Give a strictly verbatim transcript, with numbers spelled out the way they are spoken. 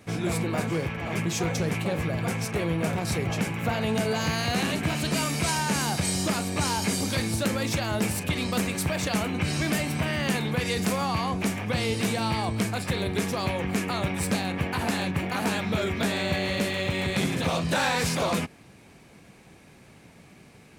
Loosening my grip, be sure tread carefully, steering a passage, fanning a line. Cause I can't fly, cross fly, progressive acceleration, skidding but the expression remains man, radiates for all, radio, I'm still in control, understand, a hand, a hand movement. Stop, dash, stop.